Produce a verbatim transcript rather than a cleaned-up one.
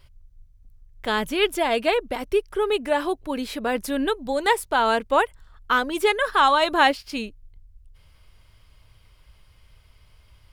কাজের জায়গায় ব্যতিক্রমী গ্রাহক পরিষেবার জন্য বোনাস পাওয়ার পর আমি যেন হাওয়ায় ভাসছি।